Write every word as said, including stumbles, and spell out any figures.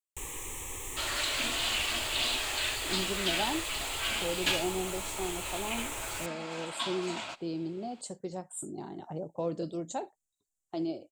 indirmeden böyle bir on on beş tane falan e, senin deyiminle çakacaksın yani. Ayak orada duracak. Hani